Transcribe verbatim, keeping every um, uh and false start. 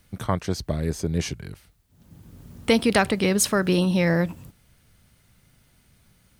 Conscious Bias Initiative. Thank you, Doctor Gibbs, for being here.